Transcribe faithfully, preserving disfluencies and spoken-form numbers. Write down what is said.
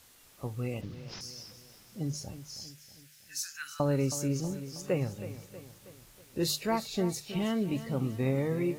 awareness, insights. This is the holiday season, stay away. Distractions can become very